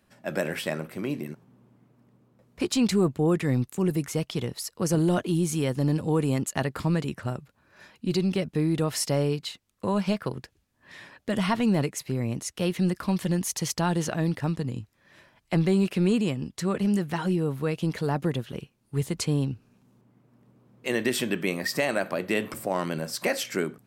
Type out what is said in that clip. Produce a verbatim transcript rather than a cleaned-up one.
a better stand-up comedian. Pitching to a boardroom full of executives was a lot easier than an audience at a comedy club. You didn't get booed off stage or heckled. But having that experience gave him the confidence to start his own company. And being a comedian taught him the value of working collaboratively with a team. In addition to being a stand-up, I did perform in a sketch troupe